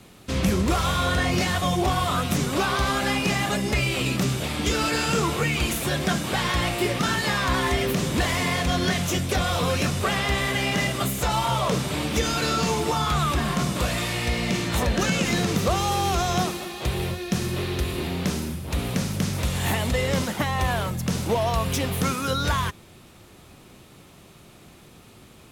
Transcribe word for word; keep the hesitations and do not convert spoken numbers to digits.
You're all I ever want, you're all I ever need. You're the reason I'm back in my life. Never let you go, you're branded in my soul. You're the one I'm waiting for. Hand in hand, walking through the light.